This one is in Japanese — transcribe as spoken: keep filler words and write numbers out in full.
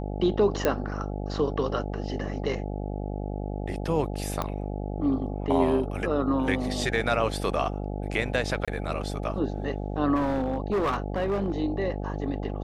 李登輝さんが総統だった時代で、李登輝さん、うん、っていう、あ、あのー、歴史で習う人だ、現代社会で習う人だ。そうですね。あのー、要は台湾人で初めての